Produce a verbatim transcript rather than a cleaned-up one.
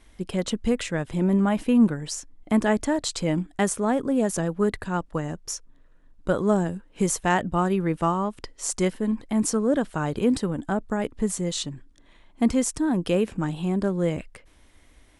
to catch a picture of him in my fingers, and I touched him as lightly as I would cobwebs. But lo, his fat body revolved, stiffened, and solidified into an upright position, and his tongue gave my hand a lick.